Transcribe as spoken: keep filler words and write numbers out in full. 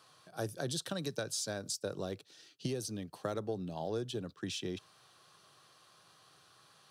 I, I just kind of get that sense that like he has an incredible knowledge and appreciation